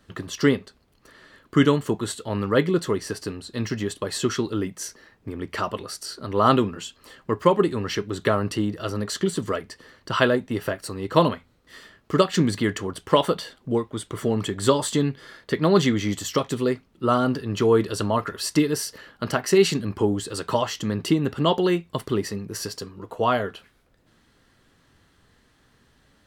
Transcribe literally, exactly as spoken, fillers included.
constraint. Proudhon focused on the regulatory systems introduced by social elites, namely capitalists and landowners, where property ownership was guaranteed as an exclusive right to highlight the effects on the economy. Production was geared towards profit, work was performed to exhaustion, technology was used destructively, land enjoyed as a marker of status, and taxation imposed as a cost to maintain the panoply of policing the system required.